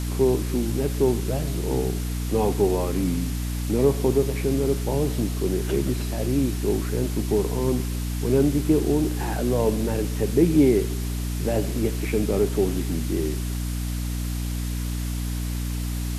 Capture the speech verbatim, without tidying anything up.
خشونت و وضع و ناگواری، اینا رو خدا قشنگ داره باز میکنه خیلی صریح روشن تو قرآن. اونم دیگه اون اعلی مرتبه وضعیتشون داره توضیح میده.